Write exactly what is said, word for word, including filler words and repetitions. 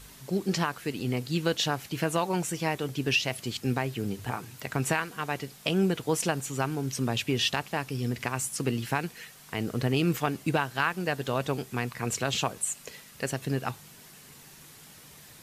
Guten Tag für die Energiewirtschaft, die Versorgungssicherheit und die Beschäftigten bei Uniper. Der Konzern arbeitet eng mit Russland zusammen, um zum Beispiel Stadtwerke hier mit Gas zu beliefern. Ein Unternehmen von überragender Bedeutung, meint Kanzler Scholz. Deshalb findet auch